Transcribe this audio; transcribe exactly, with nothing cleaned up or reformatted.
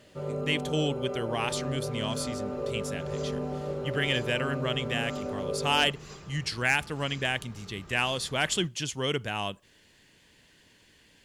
they've told with their roster moves in the offseason paints that picture. You bring in a veteran running back in Carlos Hyde. You draft a running back in D J Dallas, who actually just wrote about